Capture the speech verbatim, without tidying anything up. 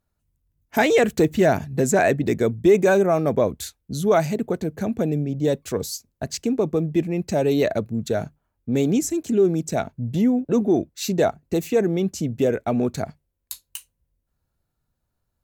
Hanyar tafiya da za a bi daga Berger Roundabout zuwa hedkwatar kamfanin Media Trust a cikin babban birnin tarayya Abuja, mai nisan kilomita biyu da ɗigo shida tafiyar minti biyar a mota.